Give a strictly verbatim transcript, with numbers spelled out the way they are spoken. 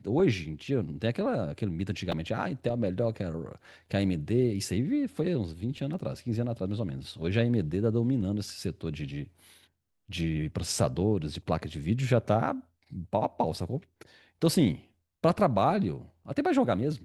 hoje em dia, não tem aquela, aquele mito antigamente, ah, Intel é melhor que a, que a A M D. Isso aí foi uns vinte anos atrás, quinze anos atrás, mais ou menos. Hoje a A M D está dominando esse setor de, de, de processadores, de placa de vídeo, já tá pau a pau, sacou? Então, assim, para trabalho, até para jogar mesmo,